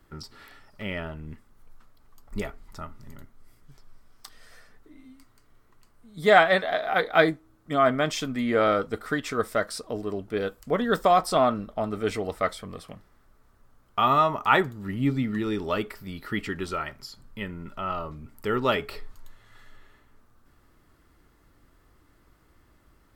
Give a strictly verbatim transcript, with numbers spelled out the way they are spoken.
and yeah. So anyway, yeah, and I, I you know I mentioned the uh, the creature effects a little bit. What are your thoughts on on the visual effects from this one? Um, I really really like the creature designs. In um, they're like.